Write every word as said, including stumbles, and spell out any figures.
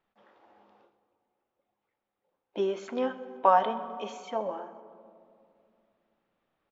Песня «Парень из села».